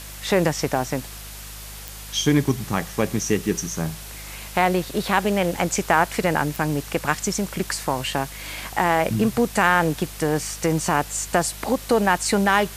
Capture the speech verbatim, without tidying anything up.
Schön, dass Sie da sind. Schönen guten Tag, freut mich sehr, hier zu sein. Herrlich. Ich habe Ihnen ein Zitat für den Anfang mitgebracht. Sie sind Glücksforscher. Äh, mhm. Im Bhutan gibt es den Satz, das Bruttonational